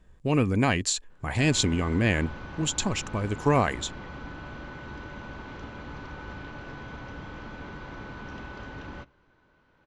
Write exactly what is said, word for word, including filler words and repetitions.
One of the knights, a handsome young man, was touched by the cries.